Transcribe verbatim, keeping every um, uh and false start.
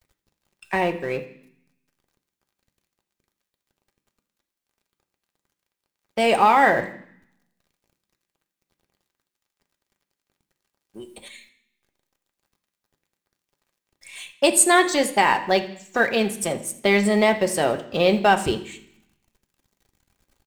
I agree. They are. It's not just that. Like, for instance, there's an episode in Buffy.